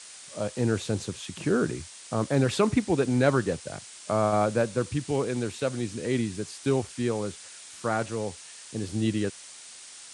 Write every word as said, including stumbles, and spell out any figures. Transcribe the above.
uh, inner sense of security. Um, and there's some people that never get that, uh, that there are people in their seventies and eighties that still feel as fragile and as needy as